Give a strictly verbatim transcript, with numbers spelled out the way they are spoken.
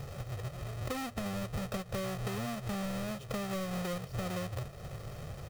ты непонятно какой, ты не понимаешь, что за сбер салют